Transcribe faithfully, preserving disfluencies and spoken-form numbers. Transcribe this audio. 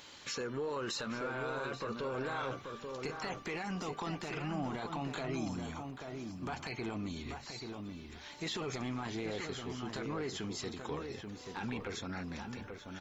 Se bolsa, me va a dar por todos lados. Te está esperando con ternura, con cariño. Basta que lo mires. Eso es lo que a mí más llega de Jesús, su ternura y su misericordia. A mí personalmente.